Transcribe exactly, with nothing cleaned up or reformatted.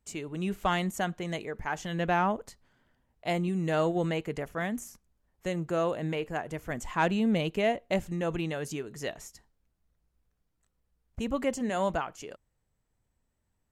too. When you find something that you're passionate about and you know will make a difference, then go and make that difference. How do you make it if nobody knows you exist? People get to know about you.